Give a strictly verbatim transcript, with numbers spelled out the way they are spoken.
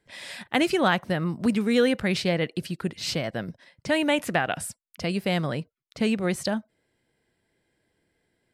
And if you like them, we'd really appreciate it if you could share them. Tell your mates about us. Tell your family. Tell your barista.